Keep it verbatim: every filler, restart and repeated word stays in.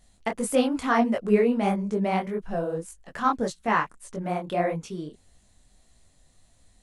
At the same time that weary men demand repose, accomplished facts demand guarantee.